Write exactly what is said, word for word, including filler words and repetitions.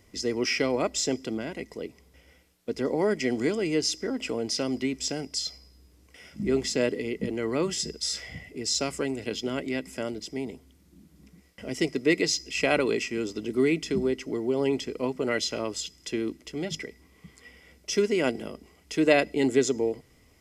They will show up symptomatically, but their origin really is spiritual in some deep sense. Jung said a, a neurosis is suffering that has not yet found its meaning. I think the biggest shadow issue is the degree to which we're willing to open ourselves to, to mystery, to the unknown, to that invisible